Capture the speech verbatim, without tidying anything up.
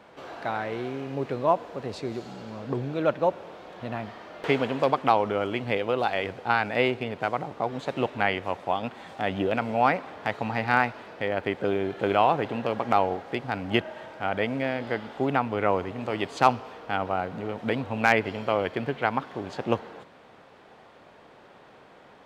cái môi trường góp, có thể sử dụng đúng cái luật góp hiện hành. Khi mà chúng tôi bắt đầu được liên hệ với lại a and a, khi người ta bắt đầu có cuốn sách luật này vào khoảng à, giữa năm ngoái hai không hai hai, thì, thì từ từ đó thì chúng tôi bắt đầu tiến hành dịch. À, đến uh, cuối năm vừa rồi thì chúng tôi dịch xong, à, và đến hôm nay thì chúng tôi chính thức ra mắt cuốn sách luật.